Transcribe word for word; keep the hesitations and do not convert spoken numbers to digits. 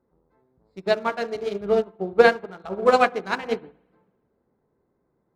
Chicken mutton తిని ఇన్ని రోజులు కొవ్వే అనుకున్నాను. లవ్ కూడా పట్టిందా నీకు?